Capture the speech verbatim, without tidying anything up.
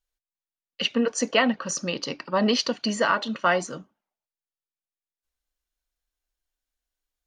Ich benutze gerne Kosmetik, aber nicht auf diese Art und Weise.